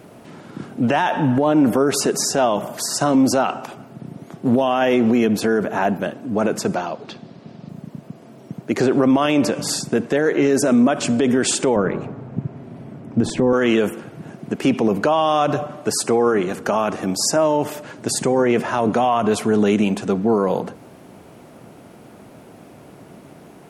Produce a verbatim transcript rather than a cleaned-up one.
That one verse itself sums up why we observe Advent, what it's about. Because it reminds us that there is a much bigger story. The story of the people of God, the story of God himself, the story of how God is relating to the world.